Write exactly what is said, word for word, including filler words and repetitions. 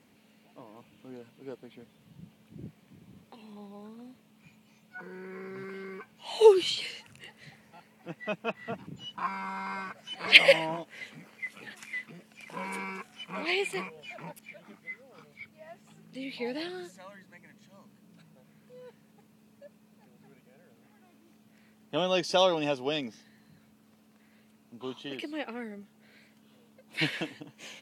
Oh, look at that. Look at that picture. Aww. Oh shit. Why is it? Did you hear that? He only likes celery when he has wings. And blue cheese. Look at my arm.